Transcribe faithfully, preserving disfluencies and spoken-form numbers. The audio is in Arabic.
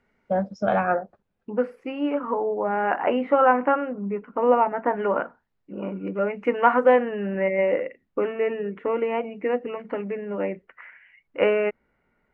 كمان في سوق العمل؟ بصي، هو اي شغل عامه بيتطلب عامه لغه. يعني لو انت ملاحظه ان كل الشغل يعني كده كلهم طالبين لغات.